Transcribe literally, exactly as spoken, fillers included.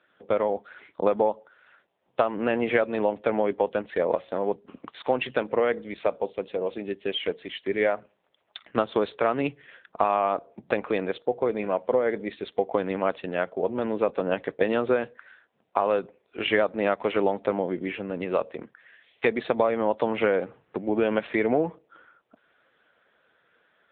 developerov, lebo tam není žiadny long-termový potenciál vlastne, lebo skončí ten projekt, vy sa v podstate rozídete všetci štyria na svoje strany a ten klient je spokojný, má projekt, vy ste spokojní, máte nejakú odmenu za to, nejaké peniaze, ale žiadny akože long-termový vision není za tým. Keby sa bavíme o tom, že tu budujeme firmu,